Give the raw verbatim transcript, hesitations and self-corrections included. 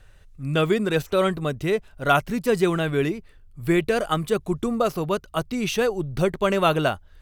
नवीन रेस्टॉरंटमध्ये रात्रीच्या जेवणावेळी वेटर आमच्या कुटुंबासोबत अतिशय उद्धटपणे वागला.